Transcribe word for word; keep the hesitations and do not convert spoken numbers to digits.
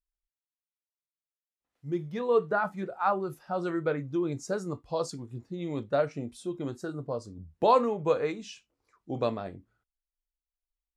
Megillah Daf Yud Aleph. How's everybody doing? It says in the pasuk, we're continuing with Darshan Psukim. It says in the pasuk, Banu ba'esh u'bamayim.